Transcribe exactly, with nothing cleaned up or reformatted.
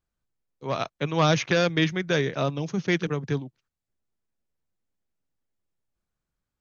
Eu, a- eu não acho que é a mesma ideia. Ela não foi feita pra obter lucro.